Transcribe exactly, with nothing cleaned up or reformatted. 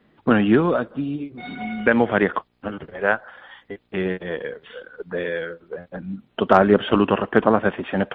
Bueno, yo aquí vemos varias cosas. La primera, eh, de, en total y absoluto respeto a las decisiones